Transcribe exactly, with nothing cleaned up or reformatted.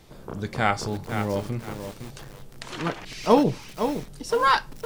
the castle more often. Right. Oh! Oh! It's a rat!